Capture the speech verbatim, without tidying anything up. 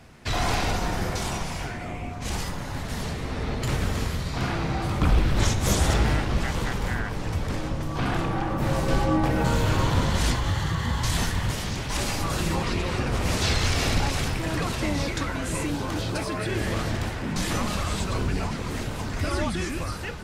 That's a two. That's a two.